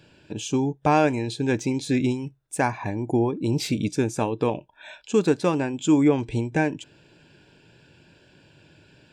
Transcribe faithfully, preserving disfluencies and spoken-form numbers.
本书八二年生的金智英在韩国引起一阵骚动，作者赵南柱用平淡